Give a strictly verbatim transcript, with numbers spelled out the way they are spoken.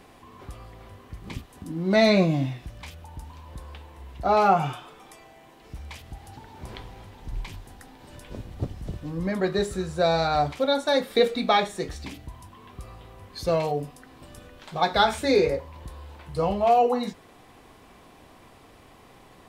Man. Ah. Remember, this is, uh, what did I say? fifty by sixty. So, like I said, don't always